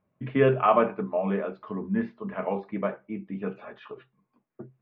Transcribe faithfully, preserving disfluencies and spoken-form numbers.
Umgekehrt arbeitete Morley als Kolumnist und Herausgeber etlicher Zeitschriften.